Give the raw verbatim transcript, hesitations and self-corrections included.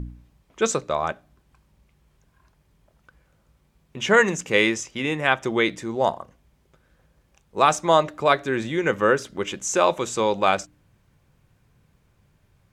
Just a thought. In Sheridan's case, he didn't have to wait too long. Last month, Collector's Universe, which itself was sold last